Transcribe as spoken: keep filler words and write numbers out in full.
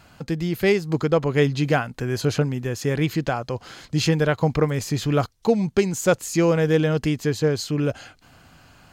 di Facebook dopo che il gigante dei social media si è rifiutato di scendere a compromessi sulla compensazione delle notizie, cioè sul